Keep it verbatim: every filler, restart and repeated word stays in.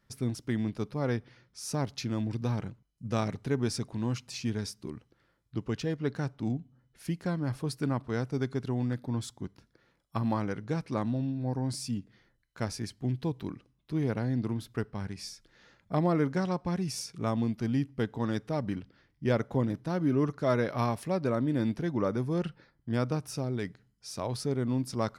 această înspăimântătoare sarcină murdară. Dar trebuie să cunoști și restul. După ce ai plecat tu, fiica mi-a fost înapoiată de către un necunoscut. Am alergat la Montmorency ca să-i spun totul. Tu erai în drum spre Paris. Am alergat la Paris, l-am întâlnit pe conetabil, iar conetabilul, care a aflat de la mine întregul adevăr, mi-a dat să aleg, sau să renunț la